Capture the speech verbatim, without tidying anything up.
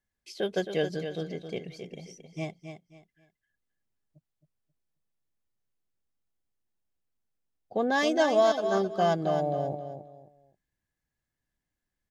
人たちはずっと出てるしですね。この間は、なんかあの、